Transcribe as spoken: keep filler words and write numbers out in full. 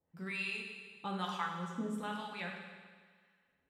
agree on the harmlessness level. We are